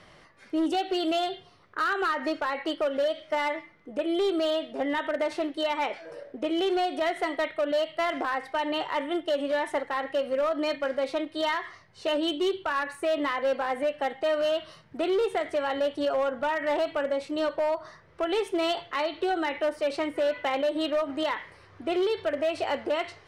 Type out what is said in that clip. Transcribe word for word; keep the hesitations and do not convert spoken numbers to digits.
BJP ने आम आदमी पार्टी को लेकर दिल्ली में धरना प्रदर्शन किया है। दिल्ली में जल संकट को लेकर भाजपा ने अरविंद केजरीवाल सरकार के विरोध में प्रदर्शन किया। शहीदी पार्क से नारेबाजी करते हुए दिल्ली सचिवालय की ओर बढ़ रहे प्रदर्शनियों को पुलिस ने आईटीओ मेट्रो स्टेशन से पहले ही रोक दिया। दिल्ली प्रदेश अध्यक्ष